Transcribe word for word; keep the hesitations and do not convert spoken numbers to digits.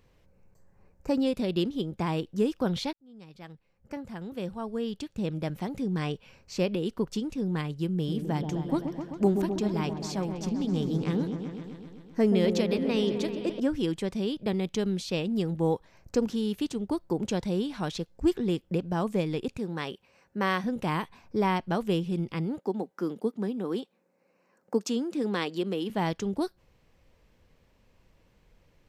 Theo như thời điểm hiện tại, giới quan sát nghi ngại rằng căng thẳng về Huawei trước thềm đàm phán thương mại sẽ đẩy cuộc chiến thương mại giữa Mỹ và Trung Quốc bùng phát trở lại sau chín mươi ngày yên ắng. Hơn nữa, cho đến nay, rất ít dấu hiệu cho thấy Donald Trump sẽ nhượng bộ, trong khi phía Trung Quốc cũng cho thấy họ sẽ quyết liệt để bảo vệ lợi ích thương mại, mà hơn cả là bảo vệ hình ảnh của một cường quốc mới nổi. Cuộc chiến thương mại giữa Mỹ và Trung Quốc